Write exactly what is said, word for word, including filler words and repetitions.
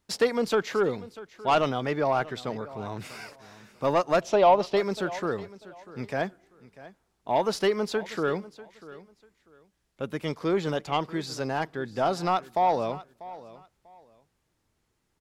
statements are true. Well, I don't know. Maybe all actors don't work alone. But let, let's say all the statements are true. Okay? All the statements are true. But the conclusion that Tom Cruise is an actor does not follow